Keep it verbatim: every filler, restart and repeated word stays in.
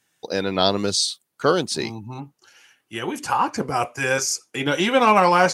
and anonymous currency. Mm-hmm. Yeah, we've talked about this, you know, even on our last